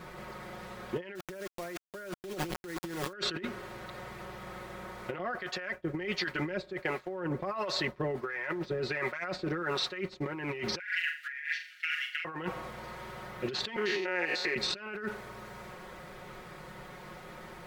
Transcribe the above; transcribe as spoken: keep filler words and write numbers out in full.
an energetic vice president of this great university, an architect of major domestic and foreign policy programs as ambassador and statesman in the executive branch of the federal government, a distinguished United States senator,